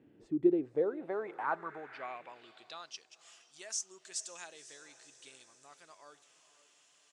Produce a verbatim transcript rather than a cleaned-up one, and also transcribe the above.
who did a very, very admirable job on Luka Doncic. Yes, Luka still had a very good game. I'm not going to argue.